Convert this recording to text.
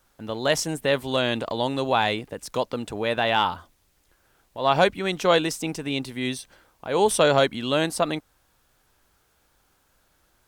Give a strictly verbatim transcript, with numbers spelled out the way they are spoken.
and the lessons they've learned along the way that's got them to where they are. While I hope you enjoy listening to the interviews, I also hope you learn something